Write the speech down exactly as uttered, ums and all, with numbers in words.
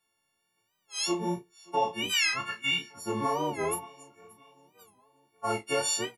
I guess it.